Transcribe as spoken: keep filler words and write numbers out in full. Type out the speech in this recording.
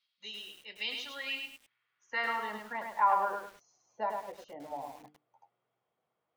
the eventually settled in Prince Albert succession line.